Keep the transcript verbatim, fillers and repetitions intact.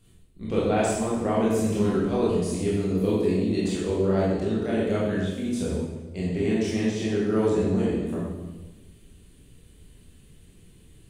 But last month, Robinson joined Republicans to give them the vote they needed to override the Democratic governor's veto and ban transgender girls and women from